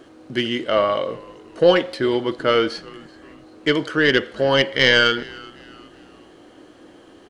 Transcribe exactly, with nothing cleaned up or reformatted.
the uh, point tool, because it will create a point, and